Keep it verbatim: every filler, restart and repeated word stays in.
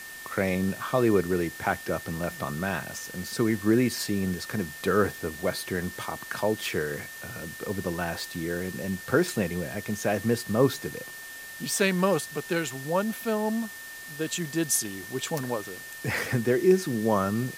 Crane, Hollywood really packed up and left en masse. And so we've really seen this kind of dearth of Western pop culture uh, over the last year. And, and personally, anyway, I can say I've missed most of it. You say most, but there's one film that you did see. Which one was it? There is one.